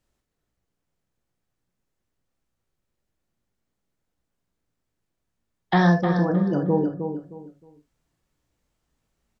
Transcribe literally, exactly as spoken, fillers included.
À rồi rồi anh hiểu rồi.